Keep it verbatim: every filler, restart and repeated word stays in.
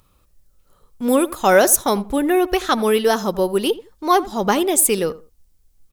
মোৰ খৰচ সম্পূৰ্ণৰূপে সামৰি লোৱা হ'ব বুলি মই ভবাই নাছিলোঁ।